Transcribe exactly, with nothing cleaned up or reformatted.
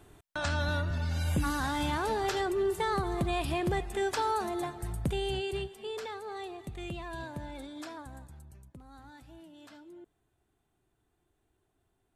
आया रमज़ान रहमत वाला, तेरी इनायत या अल्लाह। माहे रम